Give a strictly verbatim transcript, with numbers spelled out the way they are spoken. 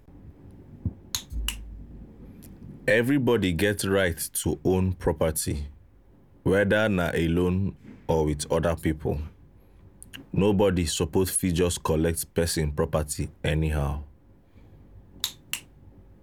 Everybody get right to own property, whether na alone or with other people. Nobody suppose fit just collect person property anyhow.